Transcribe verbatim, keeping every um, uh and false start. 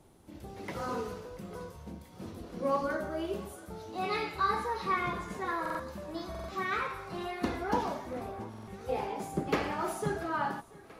um, rollerblades. And I also have some knee pads and rollerblades. Yes, and I also got